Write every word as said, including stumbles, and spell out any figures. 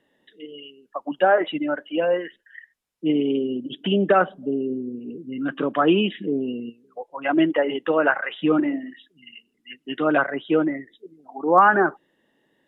eh, facultades y universidades eh, distintas de, de nuestro país. Eh, obviamente hay de todas las regiones, eh, de, de todas las regiones urbanas.